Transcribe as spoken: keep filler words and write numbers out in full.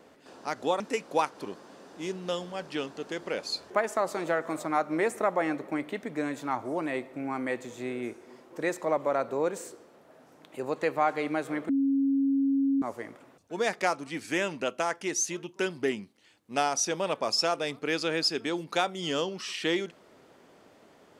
Agora tem quatro e não adianta ter pressa. Para a instalação de ar-condicionado, mesmo trabalhando com equipe grande na rua, né, com uma média de três colaboradores, eu vou ter vaga aí mais ou menos em novembro. O mercado de venda está aquecido também. Na semana passada, a empresa recebeu um caminhão cheio de...